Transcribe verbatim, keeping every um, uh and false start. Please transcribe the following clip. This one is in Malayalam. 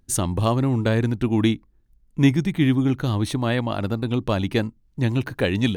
സംഭാവന ഉണ്ടായിരുന്നിട്ടുകൂടി നികുതി കിഴിവുകൾക്ക് ആവശ്യമായ മാനദണ്ഡങ്ങൾ പാലിക്കാൻ ഞങ്ങൾക്ക് കഴിഞ്ഞില്ല.